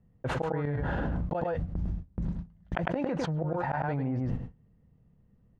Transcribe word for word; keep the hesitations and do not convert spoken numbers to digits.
for you, but I think it's worth having these